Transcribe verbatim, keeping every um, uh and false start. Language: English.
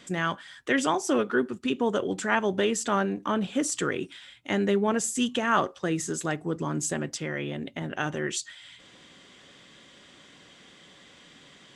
Now, there's also a group of people that will travel based on, on history, and they want to seek out places like Woodlawn Cemetery and, and others.